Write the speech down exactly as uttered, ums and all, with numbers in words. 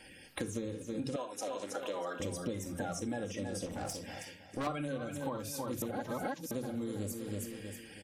because the, the development cycles in crypto are just blazing fast. The meta changes so fast. Robinhood, of course, is the, actually doesn't move as